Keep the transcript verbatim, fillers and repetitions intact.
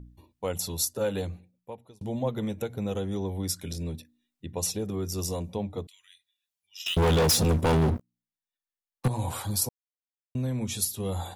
Пальцы устали, папка с бумагами так и норовила выскользнуть и последовать за зонтом, который уже валялся на полу. Ох, неславное имущество.